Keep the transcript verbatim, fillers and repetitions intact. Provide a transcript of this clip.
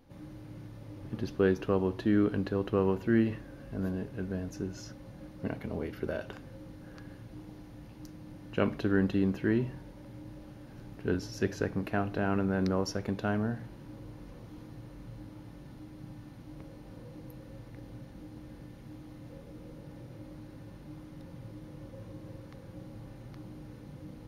It displays twelve oh two until twelve oh three, and then it advances. We're not going to wait for that. Jump to routine three, which is six second countdown and then millisecond timer.